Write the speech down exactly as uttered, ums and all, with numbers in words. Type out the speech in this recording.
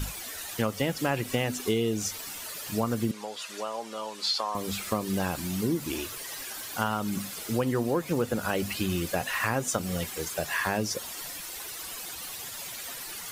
you know, Dance Magic Dance is one of the most well-known songs from that movie. Um, when you're working with an I P that has something like this, that has